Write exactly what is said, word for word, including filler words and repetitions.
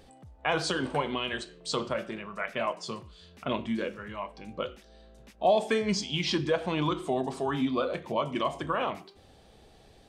At a certain point, mine are so tight they never back out, so I don't do that very often. But all things you should definitely look for before you let a quad get off the ground.